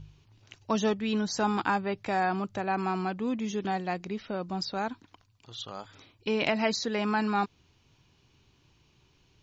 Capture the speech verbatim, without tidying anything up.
Aujourd'hui, nous sommes avec euh, Murtala Mamadou du journal La Griffe. Bonsoir. Bonsoir. Et El Hadj Souleymane Mamadou.